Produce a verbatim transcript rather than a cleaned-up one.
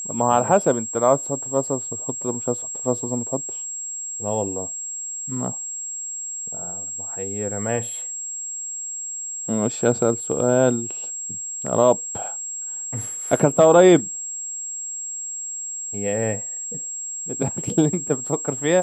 ما هو على ماشي. حسب، انت لو عايز تحط فيها صلصة تحط، لو مش عايز تحط فيها صلصة ما تحطش. لا والله. ما آه، محيرة. ماشي. مش اسأل سؤال. يا رب. اكلتها قريب؟ هي ايه؟ الاكل اللي انت بتفكر فيها.